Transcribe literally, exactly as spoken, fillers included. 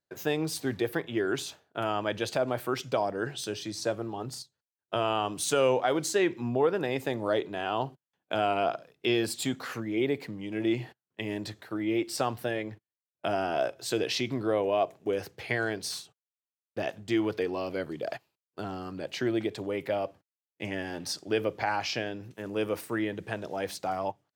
things through different years. Um, I just had my first daughter, so she's seven months. Um, so I would say more than anything right now uh, is to create a community and to create something uh, so that she can grow up with parents that do what they love every day, um, that truly get to wake up and live a passion and live a free, independent lifestyle.